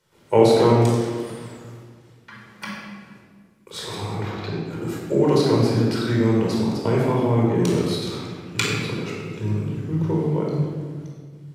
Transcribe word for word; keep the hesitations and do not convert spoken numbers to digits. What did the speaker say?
Ausgang. Das machen wir einfach den F O, das Ganze hier triggern, das macht es einfacher. Gehen wir jetzt hier zum Beispiel in die Ölkurve rein.